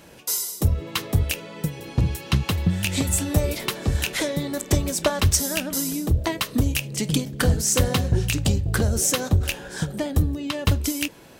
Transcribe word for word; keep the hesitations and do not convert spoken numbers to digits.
It's late and I think it's about time for you and me to get closer, to get closer than we ever did.